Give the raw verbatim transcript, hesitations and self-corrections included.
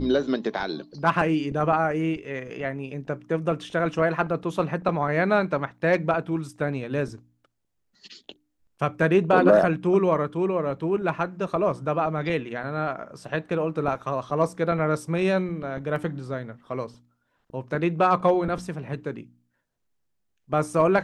لازم تتعلم. ده حقيقي. ده بقى ايه إيه، يعني انت بتفضل تشتغل شويه لحد ما توصل لحته معينه، انت محتاج بقى تولز تانية لازم. فابتديت بقى والله ادخل تول ورا تول ورا تول لحد خلاص ده بقى مجالي. يعني انا صحيت كده قلت لا خ- خلاص كده انا رسميا جرافيك ديزاينر خلاص، وابتديت بقى اقوي نفسي في الحته دي. بس اقول لك